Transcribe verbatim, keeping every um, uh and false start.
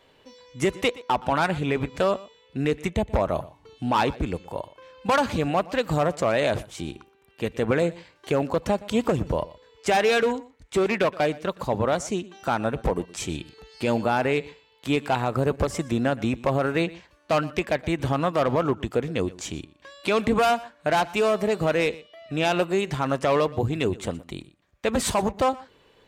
जेते आपणार हेले भी तो नेतिटा पर माइपी लोक बड़ हेमतरे घर चलाई आसुची केतेबेले केउ कथा किए कहिबो। चारियाडू चोरी डकायतर खबर आसी कानरे पड़ुछि। केउ गाँरे किए काहा घरे पशि दिन दीपहर रे तंटी काटी धन दर्ब लुटी करी नेउछि। केउठी बा राति अधरे घरे निया लगई धान चाउल बोही नेउछंती। तेबे सब तो